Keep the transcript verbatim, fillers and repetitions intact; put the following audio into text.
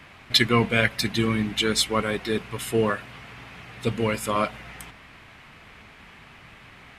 To go back to doing just what I did before, the boy thought.